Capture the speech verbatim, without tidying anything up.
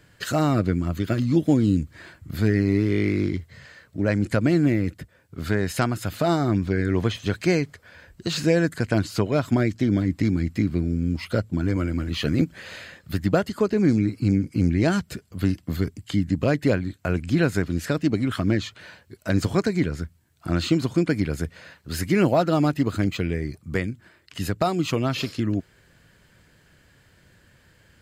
ומעבירה יורואים, ואולי מתאמנת, ושמה שפם, ולובש ג'קט. יש איזה ילד קטן שצורח מה איתי, מה איתי, מה איתי, והוא מושקט מלא מלא מלא שנים. ודיברתי קודם עם, עם, עם ליאת, ו, ו, כי דיברה איתי על, על הגיל הזה, ונזכרתי בגיל חמש, אני זוכר את הגיל הזה. אנשים זוכרים את הגיל הזה. וזה גיל נורא דרמטי בחיים של בן, כי זה פעם ראשונה שכאילו,